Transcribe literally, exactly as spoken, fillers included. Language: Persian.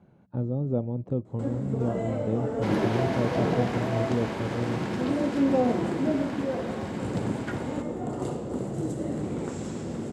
از آن زمان تا کنون یائونده همچنان پایتخت جمهوری اسلامی